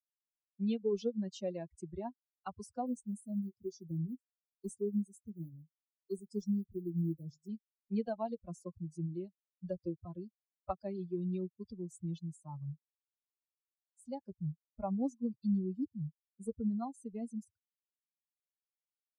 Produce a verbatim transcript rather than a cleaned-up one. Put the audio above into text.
Небо уже в начале октября опускалось на самые крыши домов и словно застывало, и затяжные проливные дожди не давали просохнуть земле до той поры, пока ее не укутывал снежный саван. Слякотным, промозглым и неуютным запоминался Вяземск